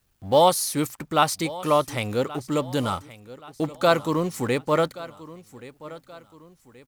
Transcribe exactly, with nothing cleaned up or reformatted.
Boss Swift plastic cloth हँगर उपलब्ध ना, उपकार करून फुडें परत.